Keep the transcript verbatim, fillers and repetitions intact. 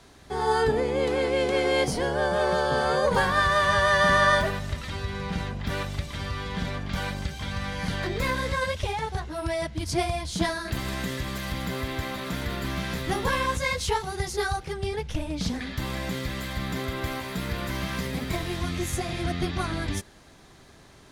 The world's in trouble, there's no communication, and everyone can say what they want.